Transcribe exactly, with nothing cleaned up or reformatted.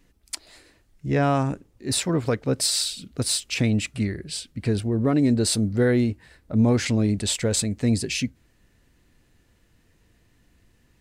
Yeah, it's sort of like let's let's change gears, because we're running into some very emotionally distressing things that she